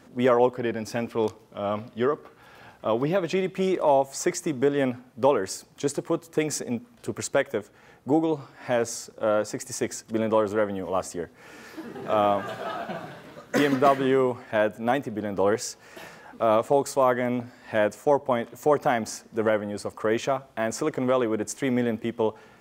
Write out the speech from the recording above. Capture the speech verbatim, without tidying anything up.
We are located in Central um, Europe. Uh, we have a G D P of sixty billion dollars. Just to put things into perspective, Google has uh, sixty-six billion dollars revenue last year. Uh, B M W had ninety billion dollars. Uh, Volkswagen had four, point four times the revenues of Croatia. And Silicon Valley, with its three million people,